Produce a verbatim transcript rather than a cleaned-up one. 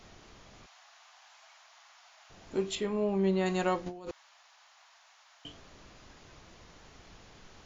почему у меня не работает?